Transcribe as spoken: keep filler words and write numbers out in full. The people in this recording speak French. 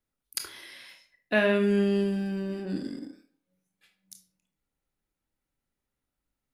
Hem